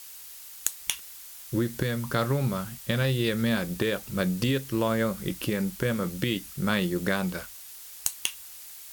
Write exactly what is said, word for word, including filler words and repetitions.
we pem karuma ena ye me adek ma diet loyo ikien pem a beach mai Uganda.